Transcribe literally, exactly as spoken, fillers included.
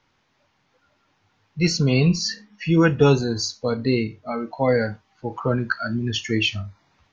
This means fewer doses per day are required for chronic administration.